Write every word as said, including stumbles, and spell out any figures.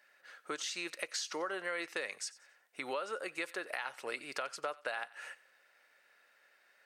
who achieved extraordinary things. He was a gifted athlete. He talks about that.